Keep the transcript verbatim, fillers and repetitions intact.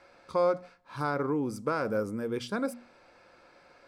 خواد هر روز بعد از نوشتن